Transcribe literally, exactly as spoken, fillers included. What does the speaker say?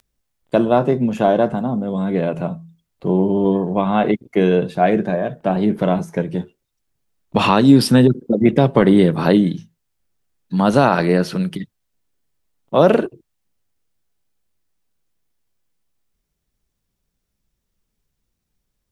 कल रात एक मुशायरा था ना, मैं वहाँ गया था। तो वहाँ एक शायर था यार, ताहिर फराज करके। भाई उसने जो कविता पढ़ी है भाई, मजा आ गया सुन के। और